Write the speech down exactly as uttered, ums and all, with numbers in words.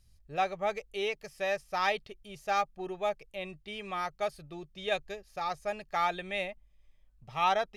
लगभग एक सए साठि ईसा पूर्वक एंटीमाकस द्वितीयक शासनकालमे, भारत